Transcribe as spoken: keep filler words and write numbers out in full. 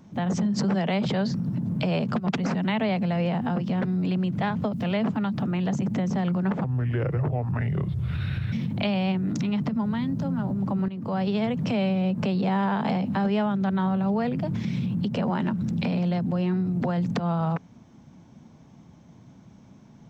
darse en sus derechos eh, como prisionero, ya que le había, habían limitado teléfonos, también la asistencia de algunos familiares o amigos. Eh, en este momento me comunicó ayer que, que ya eh, había abandonado la huelga y que bueno, eh, les voy envuelto a